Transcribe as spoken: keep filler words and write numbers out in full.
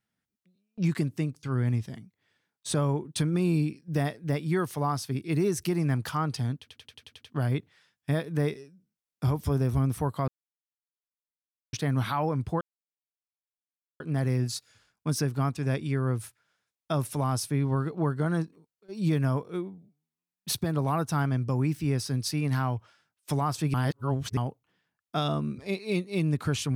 you can think through anything. So to me, that that year of philosophy, it is getting them content, right? They hopefully they've learned the four causes, understand how important that is. Once they've gone through that year of of philosophy, we're we're gonna, you know, spend a lot of time in Boethius and seeing how philosophy out um, in in the Christian